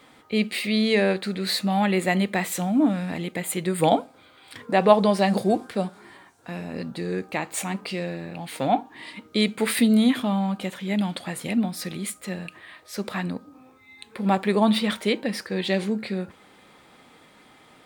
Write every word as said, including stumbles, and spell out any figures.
Et puis, heu, tout doucement, les années passant, heu, elle est passée devant. D'abord dans un groupe, heu, de quatre cinq, heu, enfants et pour finir en quatrième et en troisième en soliste, heu, soprano. Pour ma plus grande fierté parce que j'avoue que